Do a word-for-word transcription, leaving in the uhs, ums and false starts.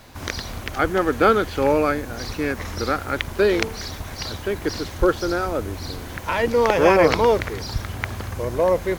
I've never done it, so all I, I can't, but I, I think, I think it's his personality thing. I know I had a motive. For a lot of people,